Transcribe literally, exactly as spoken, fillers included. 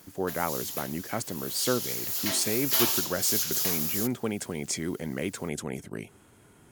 four dollars by new customers surveyed who saved with Progressive between June twenty twenty-two and May twenty twenty-three.